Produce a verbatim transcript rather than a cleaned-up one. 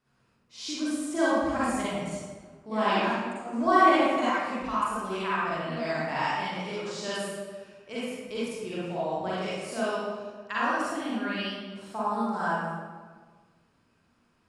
She was still president. Like, what if that could possibly happen in America? And it was just, it's it's beautiful. Like, it's so, Alex and Henry fall in love.